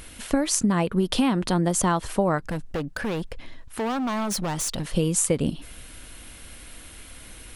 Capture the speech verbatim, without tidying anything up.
First night we camped on the South Fork of Big Creek, four miles west of Hays City.